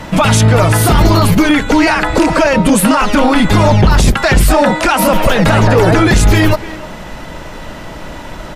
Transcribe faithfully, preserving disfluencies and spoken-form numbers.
Пашка, само разбери коя кука е дознател и кой от нашите се оказа предател. Дали ще има